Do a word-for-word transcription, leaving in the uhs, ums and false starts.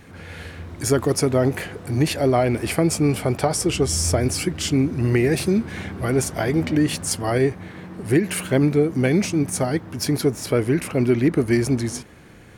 ist er Gott sei Dank nicht alleine. Ich fand es ein fantastisches Science-Fiction-Märchen, weil es eigentlich zwei wildfremde Menschen zeigt, beziehungsweise zwei wildfremde Lebewesen, die sich